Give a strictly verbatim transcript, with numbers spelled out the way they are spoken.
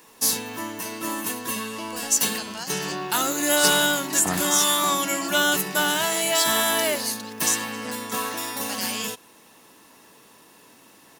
pueda ser capaz de